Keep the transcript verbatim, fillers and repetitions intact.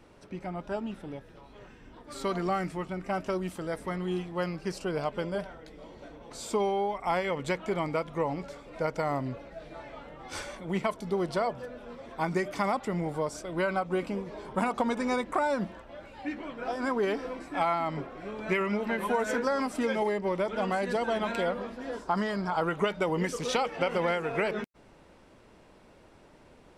Speaker cannot tell me if I left. So the law enforcement can't tell me if I left when we when history happened there. So I objected on that ground that um, we have to do a job, and they cannot remove us. We are not breaking, we're not committing any crime. Anyway, um, they removed me forcibly. I don't feel no way about that. That's my job, I don't care. I mean, I regret that we missed the shot. That's the way I regret.